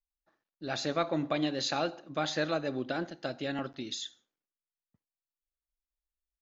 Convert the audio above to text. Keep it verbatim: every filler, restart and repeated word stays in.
La seva companya de salt va ser la debutant Tatiana Ortiz.